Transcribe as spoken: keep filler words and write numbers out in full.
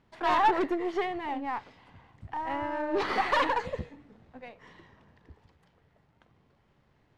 vraag moeten verzinnen. Ja. Um. Oké. Okay.